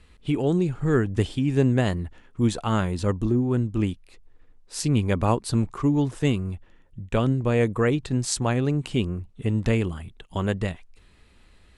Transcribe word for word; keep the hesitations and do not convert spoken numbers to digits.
he only heard the heathen men, whose eyes are blue and bleak, singing about some cruel thing done by a great and smiling king in daylight on a deck.